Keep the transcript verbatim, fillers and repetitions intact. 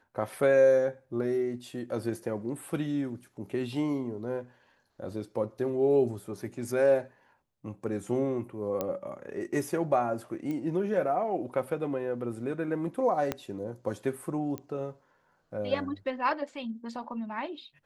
Café, leite, às vezes tem algum frio, tipo um queijinho, né? Às vezes pode ter um ovo, se você quiser, um presunto. ah, ah, e- Esse é o básico. E, e, no geral, o café da manhã brasileiro ele é muito light, né? Pode ter fruta. E é muito pesado assim? O pessoal come mais?